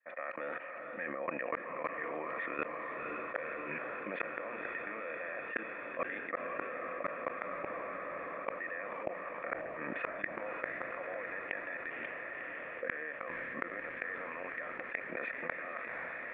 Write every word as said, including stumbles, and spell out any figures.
med, med, med ondt i ryggen, ondt i hovedet og så videre. Men så er det også, at det nu er tid, og det ikke bare og det er over, så er det lidt more, at man kommer over i den her, og begynder at tale om nogle af de andre ting, der skal